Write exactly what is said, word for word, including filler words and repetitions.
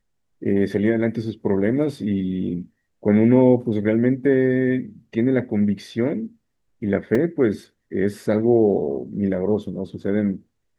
eh, salir adelante de sus problemas y cuando uno pues realmente tiene la convicción y la fe, pues es algo milagroso, ¿no? Suceden